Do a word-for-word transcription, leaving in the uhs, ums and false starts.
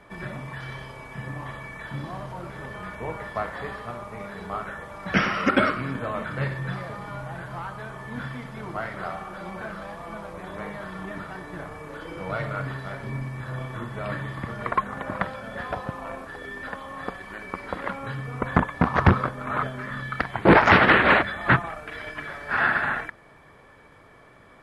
Both practice something remarkable. Use our best to find out the way. So why not use our disposition?